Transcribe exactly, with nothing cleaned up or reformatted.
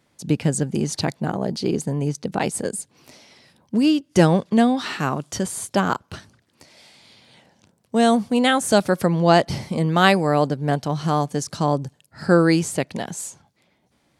because of these technologies and these devices. We don't know how to stop. Well, we now suffer from what, in my world of mental health, is called hurry sickness.